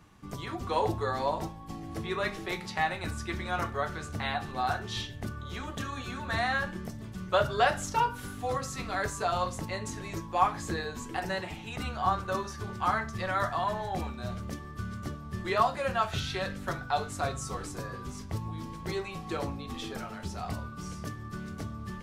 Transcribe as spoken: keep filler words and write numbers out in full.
You go, girl. Feel like fake tanning and skipping out on breakfast and lunch? You do you, man. But let's stop forcing ourselves into these boxes and then hating on those who aren't in our own. We all get enough shit from outside sources. We really don't need to shit on ourselves.